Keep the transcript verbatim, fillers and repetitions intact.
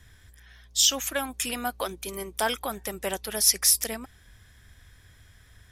Sufre un clima continental con temperaturas extremas.